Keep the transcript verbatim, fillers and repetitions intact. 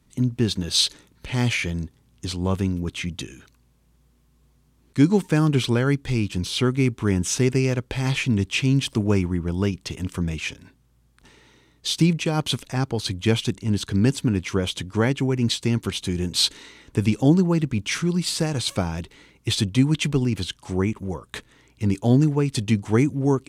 In business, passion is loving what you do. Google founders Larry Page and Sergey Brin say they had a passion to change the way we relate to information. Steve Jobs of Apple suggested in his commencement address to graduating Stanford students that the only way to be truly satisfied is to do what you believe is great work. And the only way to do great work